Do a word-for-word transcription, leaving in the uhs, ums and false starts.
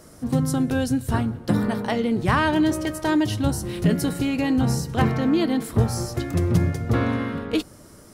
Wurde zum bösen Feind, doch nach all den Jahren ist jetzt damit Schluss, denn zu viel Genuss brachte mir den Frust.